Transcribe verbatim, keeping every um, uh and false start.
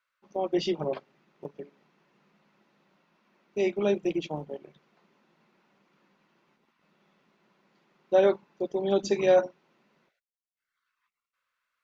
তোমার বেশি ভালো লাগে বলতে গেলে। তো এইগুলাই দেখি সময় পাইলে। যাই হোক, তো তুমি হচ্ছে গিয়া